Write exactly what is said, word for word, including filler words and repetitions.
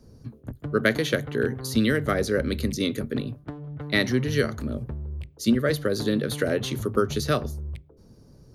Rebecca Schechter, Senior Advisor at McKinsey and Company. Andrew DiGiacomo, Senior Vice President of Strategy for Burgess Health.